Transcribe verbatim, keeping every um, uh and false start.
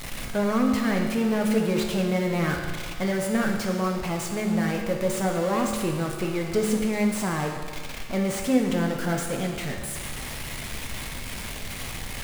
For a long time, female figures came in and out, and it was not until long past midnight that they saw the last female figure disappear inside, and the skin drawn across the entrance.